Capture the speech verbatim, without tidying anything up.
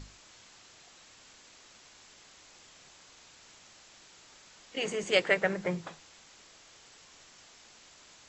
Sí, sí, sí, exactamente.